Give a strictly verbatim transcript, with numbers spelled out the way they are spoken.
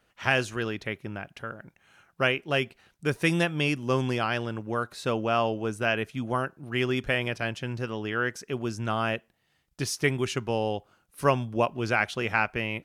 has really taken that turn, right? Like the thing that made Lonely Island work so well was that if you weren't really paying attention to the lyrics, it was not distinguishable from what was actually happening